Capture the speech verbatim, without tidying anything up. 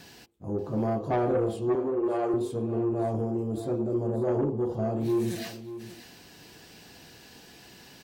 أو كما قال رسول الله صلى الله عليه وسلم رواه البخاري